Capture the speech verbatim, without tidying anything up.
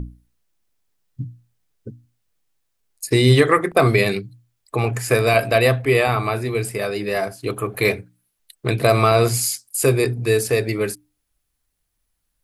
Sí, yo creo que también como que se da- daría pie a más diversidad de ideas. Yo creo que mientras más se, de, de- se diversifique